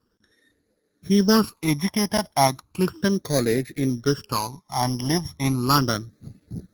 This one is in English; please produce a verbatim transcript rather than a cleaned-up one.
He was educated at Clifton College in Bristol and lives in London.